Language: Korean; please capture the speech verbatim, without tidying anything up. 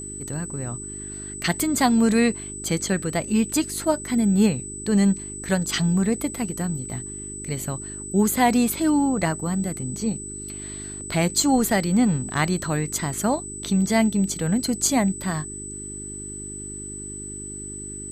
기도 하고요. 같은 작물을 제철보다 일찍 수확하는 일 또는 그런 작물을 뜻하기도 합니다. 그래서 오사리 새우라고 한다든지 배추 오사리는 알이 덜 차서 김장김치로는 좋지 않다.